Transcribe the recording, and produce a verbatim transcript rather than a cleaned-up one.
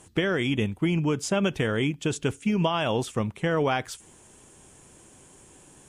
buried in Greenwood Cemetery, just a few miles from Kerouac's